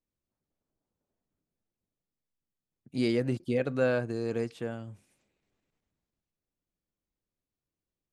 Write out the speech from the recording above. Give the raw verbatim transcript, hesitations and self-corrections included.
Y ella es de izquierda, de derecha.